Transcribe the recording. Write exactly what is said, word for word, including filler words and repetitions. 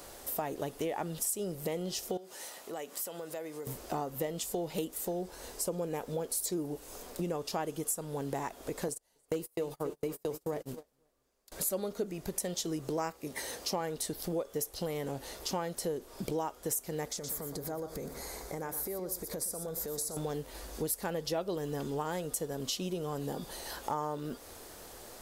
fight. Like there, I'm seeing vengeful, like someone very uh, vengeful, hateful, someone that wants to, you know, try to get someone back because they feel hurt, they feel threatened. Someone could be potentially blocking, trying to thwart this plan or trying to block this connection from developing. And I feel it's because someone feels someone was kind of juggling them, lying to them, cheating on them. Um,